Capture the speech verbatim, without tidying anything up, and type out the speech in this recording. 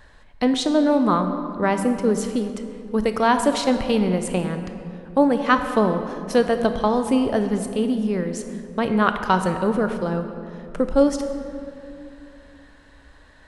M. Gillenormand, rising to his feet, with a glass of champagne in his hand, only half full so that the palsy of his eighty years might not cause an overflow, proposed